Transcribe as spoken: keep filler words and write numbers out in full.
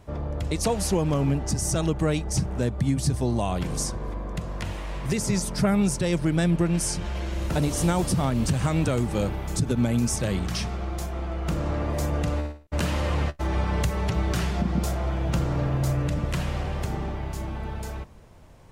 It's also a moment to celebrate their beautiful lives. This is Trans Day of Remembrance, and it's now time to hand over to the main stage.